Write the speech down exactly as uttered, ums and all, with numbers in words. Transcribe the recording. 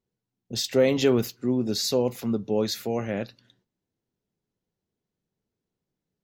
The stranger withdrew the sword from the boy's forehead.